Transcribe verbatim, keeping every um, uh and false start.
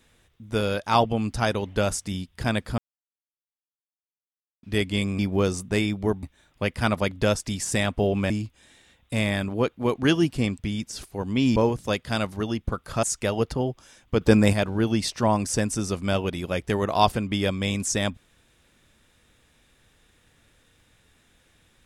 the album titled Dusty kind of comes digging. He was, they were like kind of like Dusty sample me. And what, what really came beats for me, both like kind of really percussive skeletal, but then they had really strong senses of melody. Like there would often be a main sample